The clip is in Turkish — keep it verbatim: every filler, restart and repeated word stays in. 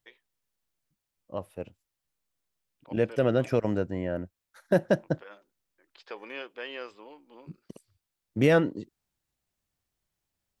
Aferin. Lep Aferin demeden bana. Çorum dedin yani. Ben, kitabını ya- ben yazdım oğlum bunun. Bir an